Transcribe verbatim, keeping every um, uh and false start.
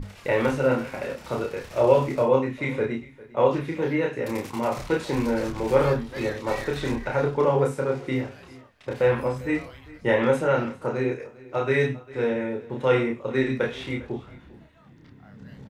يعني مثلا ح- قض- قواضي قواضي الفيفا دي قواضي الفيفا ديت يعني ما اعتقدش ان مجرد يعني ما اعتقدش ان اتحاد الكرة هو السبب فيها. انت فاهم قصدي؟ يعني مثلا قضية قضية آه، بوطيب، قضية باتشيكو.